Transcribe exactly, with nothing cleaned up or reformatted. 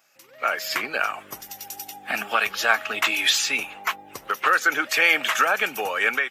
I see now. And what exactly do you see? The person who tamed Dragon Boy and made